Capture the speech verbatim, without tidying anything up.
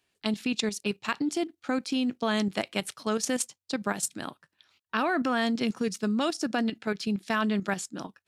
and features a patented protein blend that gets closest to breast milk. Our blend includes the most abundant protein found in breast milk,